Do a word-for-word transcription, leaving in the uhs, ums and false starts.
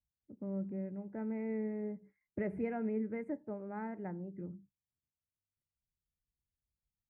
Como que nunca me... Prefiero mil veces tomar la micro.